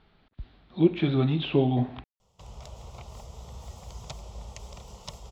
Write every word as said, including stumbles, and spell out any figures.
Лучше звонить Солу.